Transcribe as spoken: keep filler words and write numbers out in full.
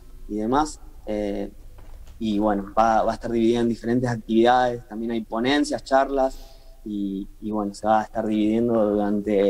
y demás. Eh, y bueno, va, va a estar dividida en diferentes actividades, también hay ponencias, charlas, y, y bueno, se va a estar dividiendo durante